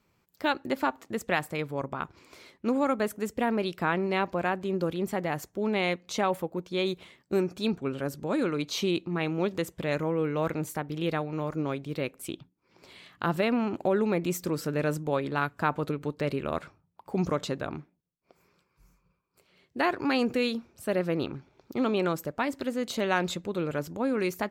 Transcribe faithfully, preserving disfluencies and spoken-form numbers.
Că, de fapt, despre asta e vorba. Nu vorbesc despre americani neapărat din dorința de a spune ce au făcut ei în timpul războiului, ci mai mult despre rolul lor în stabilirea unor noi direcții. Avem o lume distrusă de război la capătul puterilor. Cum procedăm? Dar mai întâi să revenim. În o mie nouă sute paisprezece, la începutul războiului,